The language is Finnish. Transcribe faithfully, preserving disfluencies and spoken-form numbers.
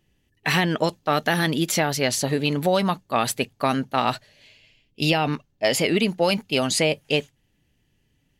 Hän ottaa tähän itse asiassa hyvin voimakkaasti kantaa ja se ydinpointti on se, että